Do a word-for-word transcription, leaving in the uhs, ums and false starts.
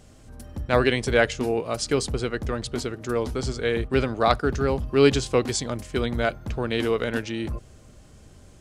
Now we're getting to the actual uh, skill-specific, throwing-specific drills. This is a rhythm rocker drill, really just focusing on feeling that tornado of energy.